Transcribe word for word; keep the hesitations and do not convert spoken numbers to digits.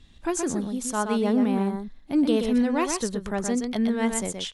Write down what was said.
Presently he saw the young man, and gave him the rest of the present and the message.